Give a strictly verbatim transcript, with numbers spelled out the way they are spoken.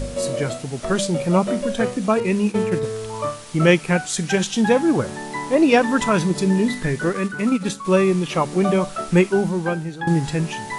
The suggestible person cannot be protected by any interdict. He may catch suggestions everywhere. Any advertisement in the newspaper and any display in the shop window may overrun his own intentions.